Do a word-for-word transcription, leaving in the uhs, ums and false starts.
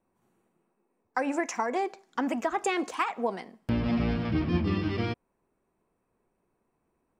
Are you retarded? I'm the goddamn Catwoman.